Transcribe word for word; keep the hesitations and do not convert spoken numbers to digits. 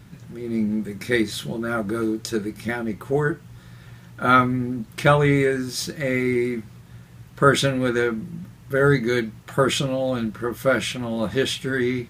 meaning the case will now go to the county court. Um, Kelly is a person with a very good personal and professional history